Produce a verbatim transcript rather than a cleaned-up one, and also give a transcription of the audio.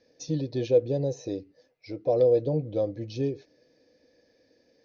Celle-ci l'est déjà bien assez. Je parlerai donc d'un budget